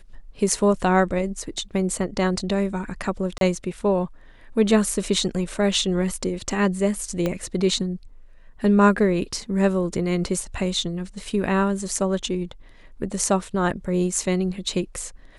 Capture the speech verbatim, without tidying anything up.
His four thoroughbreds, which had been sent down to Dover a couple of days before, were just sufficiently fresh and restive to add zest to the expedition, and Marguerite revelled in anticipation of the few hours of solitude, with the soft night breeze fanning her cheeks,